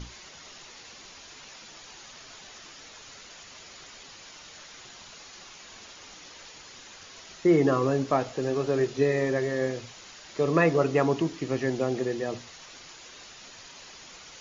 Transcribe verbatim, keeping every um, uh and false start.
Sì, no, ma infatti è una cosa leggera che, che ormai guardiamo tutti facendo anche delle altre.